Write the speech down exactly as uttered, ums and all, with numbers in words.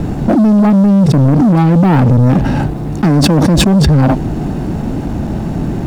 วันหนึ่งวันหนึ่งสมมติร้อยบาทอย่างเงี้ยอาจจะโชว์แค่ช่วงชาร์จ